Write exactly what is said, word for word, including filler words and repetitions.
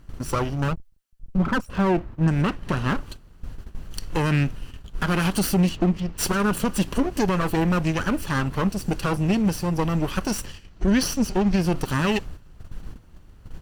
sag ich mal. Du hast halt eine Map gehabt, ähm, aber da hattest du nicht irgendwie zweihundertvierzig Punkte dann auf einmal, die du anfahren konntest mit tausend Nebenmissionen, sondern du hattest höchstens irgendwie so drei